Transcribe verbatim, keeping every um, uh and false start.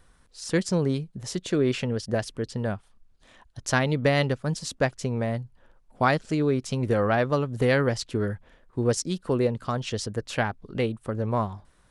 Certainly, the situation was desperate enough. A tiny band of unsuspecting men, quietly awaiting the arrival of their rescuer, who was equally unconscious of the trap laid for them all.